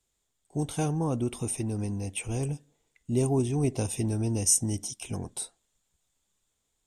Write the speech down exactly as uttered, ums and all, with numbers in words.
Contrairement à d'autres phénomènes naturels, l'érosion est un phénomène à cinétique lente.